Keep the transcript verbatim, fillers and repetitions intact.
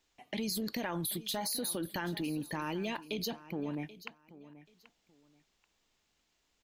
Risulterà un successo soltanto in Italia e Giappone.